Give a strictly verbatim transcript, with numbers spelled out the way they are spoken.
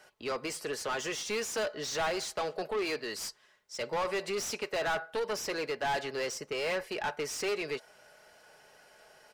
e obstrução à justiça já estão concluídos. Segovia disse que terá toda a celeridade no S T F a terceira investigação.